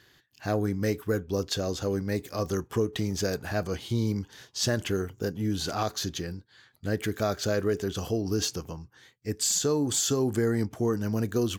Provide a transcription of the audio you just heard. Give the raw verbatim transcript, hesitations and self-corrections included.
how we make red blood cells, how we make other proteins that have a heme center that use oxygen, nitric oxide, right? There's a whole list of them. It's so, so very important. And when it goes